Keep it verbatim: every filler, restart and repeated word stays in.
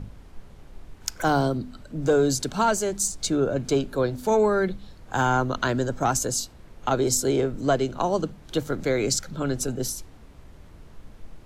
um, those deposits to a date going forward. Um, I'm in the process, obviously, of letting all the different various components of this